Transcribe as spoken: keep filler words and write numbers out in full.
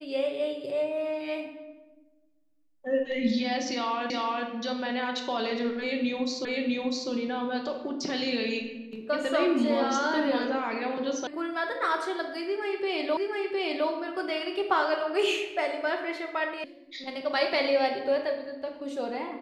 ये ये ये यस यार यार, जब मैंने आज कॉलेज में ये न्यूज ये न्यूज सुनी ना, मैं तो उछल ही गई। इतना ही कसम से मस्त यार। मजा आ गया मुझे सच। बिल्कुल, मैं तो नाचने लग गई थी वहीं पे। लोग वहीं पे लोग मेरे को देख रहे कि पागल हो गई। पहली बार फ्रेशर पार्टी। मैंने कहा भाई पहली बार ही तो है, तभी तो इतना खुश हो रहा है।